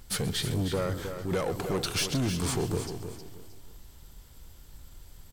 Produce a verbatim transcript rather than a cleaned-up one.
functie, hoe daar, hoe daarop wordt gestuurd bijvoorbeeld.